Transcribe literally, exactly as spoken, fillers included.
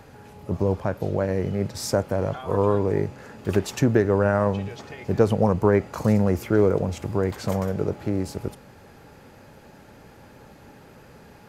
the blowpipe away. You need to set that up early. If it's too big around, it doesn't want to break cleanly through it. It wants to break somewhere into the piece. If it's